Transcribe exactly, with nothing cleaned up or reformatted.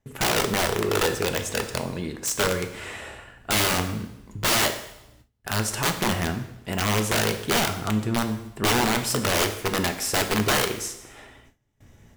You probably know who it is when I start telling you the story. Um, but I was talking to him, and I was like, yeah, I'm doing three arms a day for the next seven days.